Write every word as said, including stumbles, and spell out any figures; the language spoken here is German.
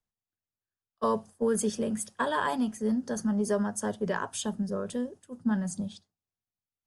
Obwohl sich längst alle einig sind, dass man die Sommerzeit wieder abschaffen sollte, tut man es nicht.